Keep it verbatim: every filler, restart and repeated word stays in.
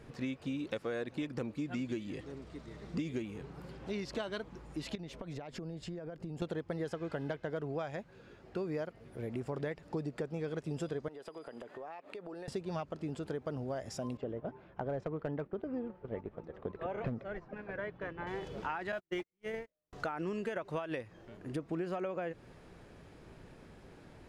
Three की F I R की एक धमकी दी गई है दी गई है नहीं, इसका अगर इसकी निष्पक्ष जांच होनी चाहिए। अगर तीन सौ तिरपन जैसा कोई कंडक्ट अगर हुआ है तो we are ready for that, कोई दिक्कत नहीं। अगर तीन सौ तिरपन जैसा कोई कंडक्ट हुआ, आपके बोलने से कि वहाँ पर तीन सौ तिरपन हुआ है ऐसा नहीं चलेगा। अगर ऐसा कोई कंडक्ट हो तो we are ready for that, कोई दिक्कत नहीं। सर इसमें मेरा एक कहना है, आज आप देखिए कानून के रखवाले जो पुलिस वालों का